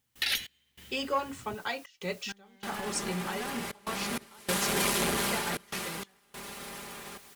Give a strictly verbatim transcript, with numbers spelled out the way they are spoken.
Egon von Eickstedt stammte aus dem alten pommerschen Adelsgeschlecht der Eickstedter.